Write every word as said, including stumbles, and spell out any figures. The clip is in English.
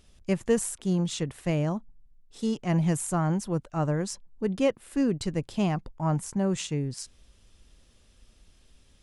If this scheme should fail, he and his sons with others would get food to the camp on snowshoes.